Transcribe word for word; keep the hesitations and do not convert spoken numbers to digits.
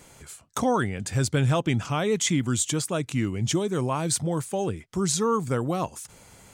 Corient has been helping high achievers just like you enjoy their lives more fully, preserve their wealth,